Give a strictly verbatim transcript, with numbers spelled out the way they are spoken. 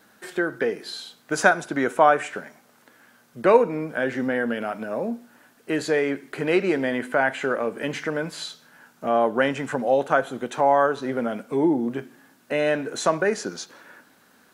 Drifter bass. This happens to be a five string. Godin, as you may or may not know, is a Canadian manufacturer of instruments uh, ranging from all types of guitars, even an oud, and some basses.